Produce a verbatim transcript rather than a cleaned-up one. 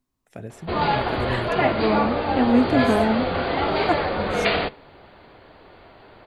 Parece bom, a academia é muito É bom. bom, é muito bom.